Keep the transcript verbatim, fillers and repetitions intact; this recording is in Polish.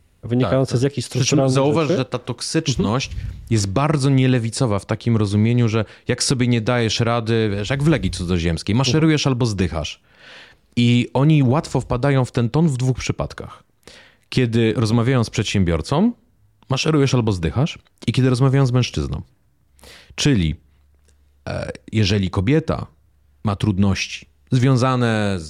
Wynikające tak, z jakichś strukturalnych Zauważ, rzeczy? że ta toksyczność mhm. jest bardzo nielewicowa w takim rozumieniu, że jak sobie nie dajesz rady, wiesz, jak w Legii Cudzoziemskiej, maszerujesz mhm. albo zdychasz. I oni łatwo wpadają w ten ton w dwóch przypadkach. Kiedy rozmawiają z przedsiębiorcą, maszerujesz albo zdychasz, i kiedy rozmawiają z mężczyzną. Czyli jeżeli kobieta ma trudności związane